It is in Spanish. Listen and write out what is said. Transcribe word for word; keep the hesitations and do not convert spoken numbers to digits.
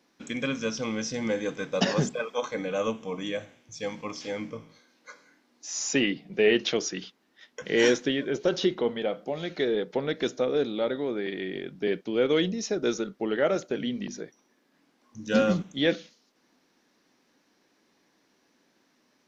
Pinterest de hace un mes y medio te tatuaste algo generado por I A, cien por ciento. Sí, de hecho sí. Este, está chico, mira, ponle que, ponle que está del largo de, de tu dedo índice, desde el pulgar hasta el índice. Ya, Y es,